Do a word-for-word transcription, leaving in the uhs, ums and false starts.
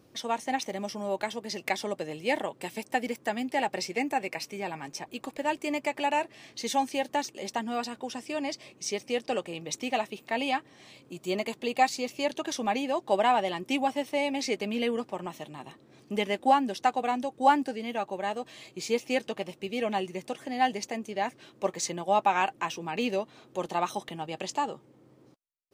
En Bárcenas tenemos un nuevo caso, que es el caso López del Hierro, que afecta directamente a la presidenta de Castilla-La Mancha. Y Cospedal tiene que aclarar si son ciertas estas nuevas acusaciones y si es cierto lo que investiga la Fiscalía, y tiene que explicar si es cierto que su marido cobraba de la antigua C C M siete mil euros por no hacer nada. Desde cuándo está cobrando, cuánto dinero ha cobrado y si es cierto que despidieron al director general de esta entidad porque se negó a pagar a su marido por trabajos que no había prestado.